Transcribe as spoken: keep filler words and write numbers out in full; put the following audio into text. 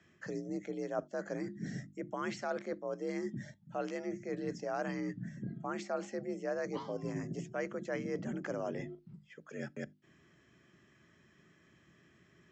खरीदने के लिए रब्ता करें। ये पाँच साल के पौधे हैं, फल देने के लिए तैयार हैं, पाँच साल से भी ज़्यादा के पौधे हैं। जिस भाई को चाहिए डन करवा लें। शुक्रिया।